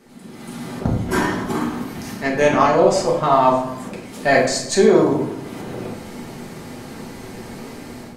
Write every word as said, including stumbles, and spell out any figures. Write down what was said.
And then I also have x two